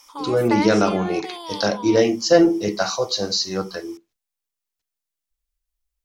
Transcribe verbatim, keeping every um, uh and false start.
Zituen mila lagunik, eta iraintzen eta jotzen zioten.